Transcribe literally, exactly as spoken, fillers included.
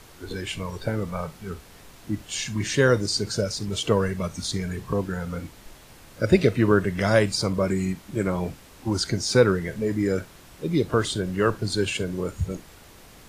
organization all the time about, you know, we we share the success and the story about the C N A program, and I think if you were to guide somebody, you know, who was considering it, maybe a maybe a person in your position with